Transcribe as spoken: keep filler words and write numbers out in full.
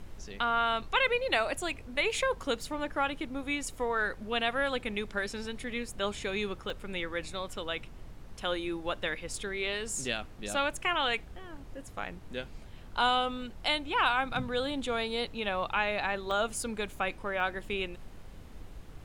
See. Um, but I mean, you know, it's like they show clips from the Karate Kid movies for whenever like a new person is introduced, they'll show you a clip from the original to like tell you what their history is. Yeah, yeah. So it's kind of like, eh, it's fine. Yeah. Um, and yeah, I'm I'm really enjoying it. You know, I I love some good fight choreography, and